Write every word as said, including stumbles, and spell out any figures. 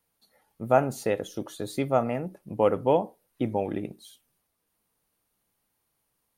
Van ser successivament Borbó i Moulins.